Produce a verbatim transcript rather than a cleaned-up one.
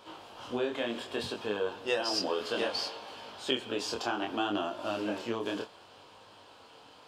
we're going to disappear yes. downwards in yes. a suitably satanic manner, and okay. you're going to